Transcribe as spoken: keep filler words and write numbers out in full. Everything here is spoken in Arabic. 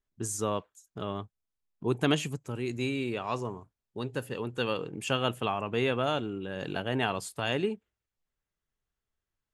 بالظبط اه. وانت ماشي في الطريق دي عظمة. وانت في وانت مشغل في العربية بقى ال- الأغاني على صوت عالي.